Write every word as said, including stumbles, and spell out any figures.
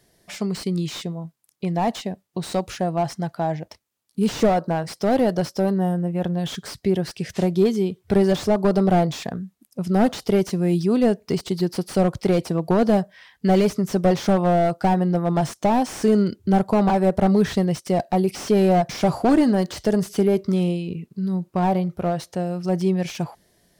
вашемуся нищему, иначе усопшая вас накажет. Еще одна история, достойная, наверное, шекспировских трагедий, произошла годом раньше. В ночь третьего июля тысяча девятьсот сорок третьего года на лестнице Большого каменного моста сын наркома авиапромышленности Алексея Шахурина, четырнадцатилетний, ну, парень просто, Владимир Шахурин,